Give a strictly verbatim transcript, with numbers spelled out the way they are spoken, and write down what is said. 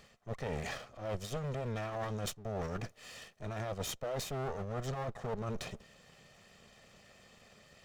Okay, I've zoomed in now on this board, and I have a Spicer original equipment